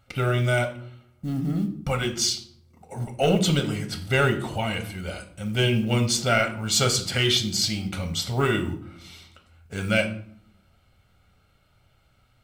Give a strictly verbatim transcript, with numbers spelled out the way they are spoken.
during that. Mm-hmm. But it's ultimately it's very quiet through that. And then once that resuscitation scene comes through, and that